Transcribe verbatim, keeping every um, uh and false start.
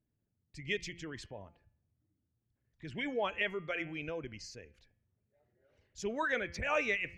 to get you to respond. Because we want everybody we know to be saved. So we're going to tell you, if